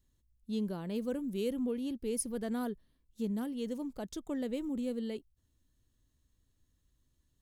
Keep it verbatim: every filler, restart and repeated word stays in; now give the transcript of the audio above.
இங்கு அனைவரும் வேறு மொழியில் பேசுவதனால் என்னால் எதுவும் கற்றுக்கொள்ளவே முடியவில்லை.